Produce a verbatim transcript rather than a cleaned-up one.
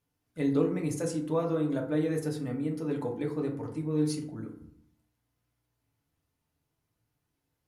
El dolmen está situado en la playa de estacionamiento del complejo deportivo del Círculo.